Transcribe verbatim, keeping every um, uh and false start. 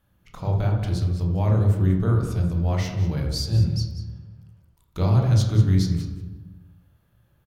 Call baptism the water of rebirth and the washing away of sins. God has good reason